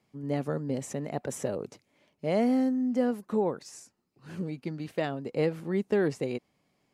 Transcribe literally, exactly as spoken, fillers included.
never miss an episode. And of course, we can be found every Thursday